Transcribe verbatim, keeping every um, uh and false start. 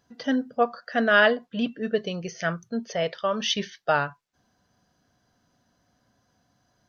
Rütenbrock-Kanal blieb über den gesamten Zeitraum schiffbar.